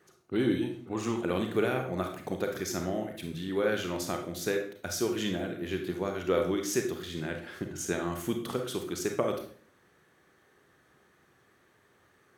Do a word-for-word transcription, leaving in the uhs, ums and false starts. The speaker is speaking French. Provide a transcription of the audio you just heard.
Oui, oui, bonjour. Alors Nicolas, on a repris contact récemment et tu me dis, ouais, j'ai lancé un concept assez original et je vais te voir, je dois avouer que c'est original. C'est un food truck, sauf que c'est pas un